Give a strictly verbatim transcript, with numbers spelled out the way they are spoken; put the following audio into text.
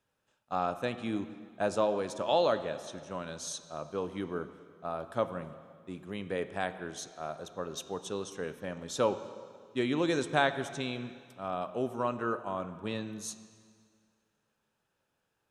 Uh, thank you, as always, to all our guests who join us. Uh, Bill Huber uh, covering the Green Bay Packers uh, as part of the Sports Illustrated family. So, you know, you look at this Packers team, uh, over-under on wins.